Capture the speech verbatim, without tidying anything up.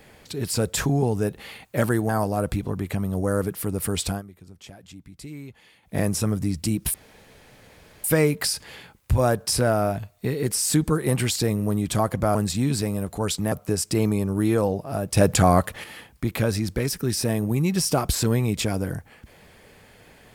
It's a tool that every now a lot of people are becoming aware of it for the first time because of ChatGPT and some of these deep fakes. But uh, it's super interesting when you talk about one's using, and of course, now this Damian Real uh, TED Talk, because he's basically saying we need to stop suing each other.